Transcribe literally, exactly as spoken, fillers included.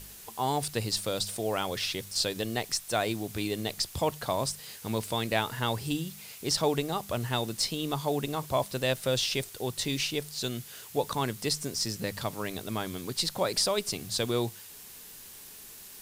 after his first four-hour shift. So the next day will be the next podcast, and we'll find out how he is holding up and how the team are holding up after their first shift or two shifts, and what kind of distances they're covering at the moment, which is quite exciting. So we'll